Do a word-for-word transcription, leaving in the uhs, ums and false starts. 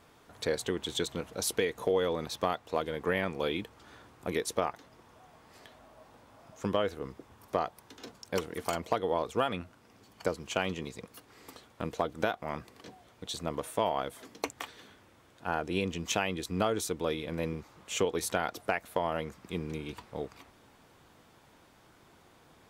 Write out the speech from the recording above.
tester, which is just a, a spare coil and a spark plug and a ground lead, I get spark from both of them. But as if I unplug it while it's running, it doesn't change anything. Unplug that one, which is number five, uh, the engine changes noticeably and then shortly starts backfiring in the, or